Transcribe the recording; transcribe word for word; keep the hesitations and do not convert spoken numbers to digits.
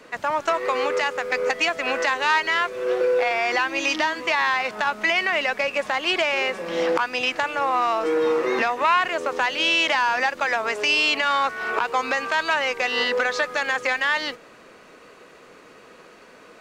Estamos todos con muchas expectativas y muchas ganas. Eh, la militancia está a pleno y lo que hay que salir es a militar los, los barrios, a salir, a hablar con los vecinos, a convencerlos de que el proyecto nacional